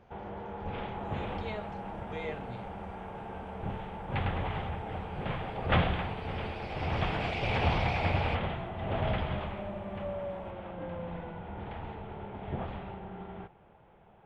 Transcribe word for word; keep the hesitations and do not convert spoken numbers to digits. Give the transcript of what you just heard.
Агент Берни.